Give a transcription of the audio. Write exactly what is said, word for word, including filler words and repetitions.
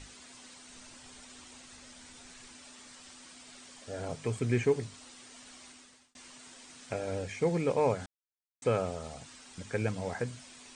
آه، تقصد ليه شغل؟ آه، شغل اه يعني لسه متكلم مع واحد